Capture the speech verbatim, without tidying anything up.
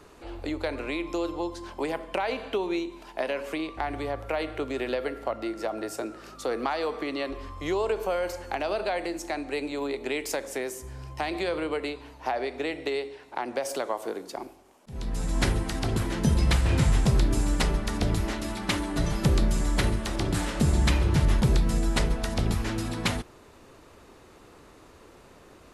You can read those books. We have tried to be error-free and we have tried to be relevant for the examination. So in my opinion, your efforts and our guidance can bring you a great success. Thank you everybody. Have a great day and best luck of your exam.